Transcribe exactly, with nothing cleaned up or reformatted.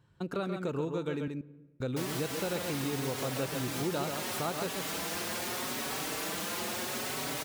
ಸಾಂಕ್ರಾಮಿಕ ರೋಗಗಳಿಂದಲೂ ಎತ್ತರಕ್ಕೆ ಏರುವ ಪದ್ಧತಿಯು ಕೂಡ ಸಾಕಷ್ಟು